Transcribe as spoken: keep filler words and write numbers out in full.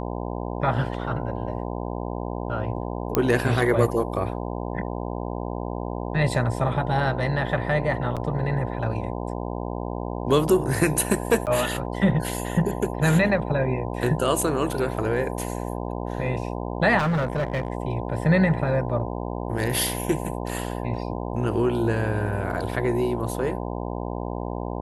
تمام الحمد لله. طيب. قول لي اخر ماشي حاجة بقى، كويس. اتوقع. ماشي، انا الصراحة بقى بقينا اخر حاجة، احنا على طول بننهي بحلويات. برضه انت. اه انا احنا بننهي بحلويات. انت اصلا ما قلتش غير حلويات. ماشي. لا يا عم، انا قلت لك حاجات كتير بس ننهي بحلويات برضه. ماشي. ماشي. نقول آه، الحاجة دي مصرية.